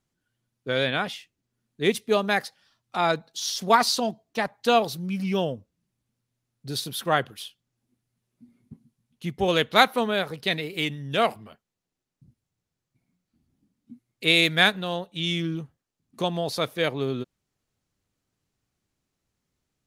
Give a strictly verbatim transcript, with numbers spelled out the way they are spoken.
Vous avez un H? Le H B O Max a soixante-quatorze millions de subscribers, qui pour les plateformes américaines est énorme. Et maintenant, il commence à faire le,